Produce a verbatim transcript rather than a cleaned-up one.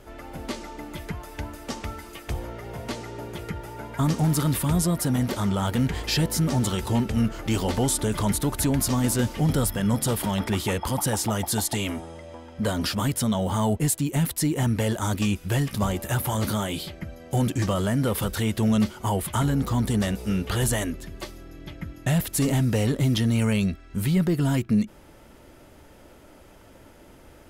An unseren Faserzementanlagen schätzen unsere Kunden die robuste Konstruktionsweise und das benutzerfreundliche Prozessleitsystem. Dank Schweizer Know-how ist die F C M Bell A G weltweit erfolgreich und über Ländervertretungen auf allen Kontinenten präsent. F C M Bell Engineering. Wir begleiten